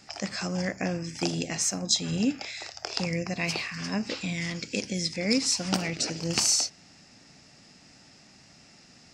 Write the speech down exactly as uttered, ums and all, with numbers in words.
the color of the S L G here that I have, and it is very similar to this